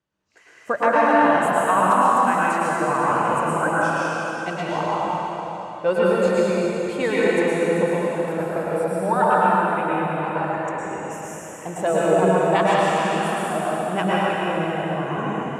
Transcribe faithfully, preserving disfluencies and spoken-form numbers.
For everyone else, the optimal time to apply is March and July. Those are the two periods where people focus more on recruiting and other activities. And so we have the best chance of networking